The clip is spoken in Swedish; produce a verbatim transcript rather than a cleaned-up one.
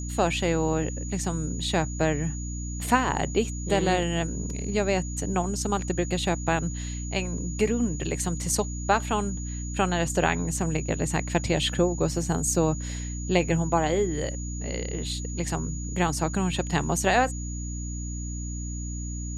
för sig och liksom köper färdigt. Mm. Eller jag vet någon som alltid brukar köpa en, en grund liksom till soppa från, från en restaurang som ligger i så här kvarterskrog, och så sen så lägger hon bara i liksom grönsaker hon köpt hem och sådär.